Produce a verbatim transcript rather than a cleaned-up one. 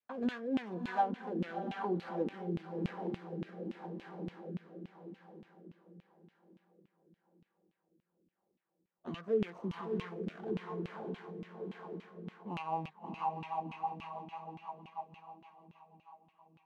这也是挺好的。